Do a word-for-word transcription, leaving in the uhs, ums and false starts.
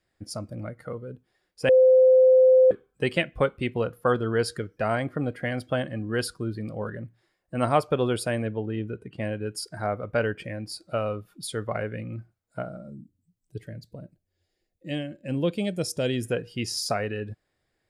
something like COVID. Say they can't put people at further risk of dying from the transplant and risk losing the organ. And the hospitals are saying they believe that the candidates have a better chance of surviving uh, the transplant. And, and looking at the studies that he cited,